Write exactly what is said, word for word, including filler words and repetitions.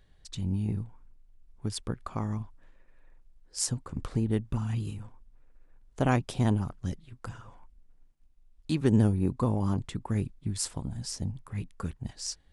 In you, whispered Carl, so completed by you that I cannot let you go, even though you go on to great usefulness and great goodness.